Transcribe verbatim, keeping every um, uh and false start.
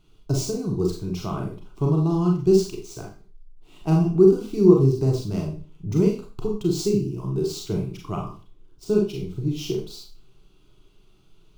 A sail was contrived from a large biscuit sack, and with a few of his best men, Drake put to sea on this strange craft, searching for his ships.